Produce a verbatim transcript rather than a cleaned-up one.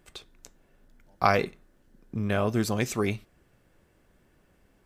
I... No, there's only three.